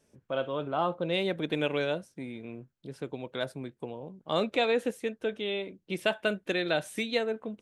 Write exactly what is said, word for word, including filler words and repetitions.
para todos lados con ella porque tiene ruedas y eso como que la hace muy cómodo. Aunque a veces siento que quizás está entre la silla del computador